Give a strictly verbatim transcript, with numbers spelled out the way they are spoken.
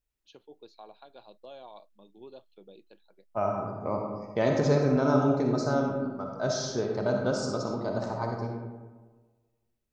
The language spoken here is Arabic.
مش هفوكس على حاجة هتضيع مجهودك في بقية الحاجات. فاهمك اه. يعني انت شايف ان انا ممكن مثلا ما ابقاش كبات بس، مثلا ممكن ادخل حاجه تاني.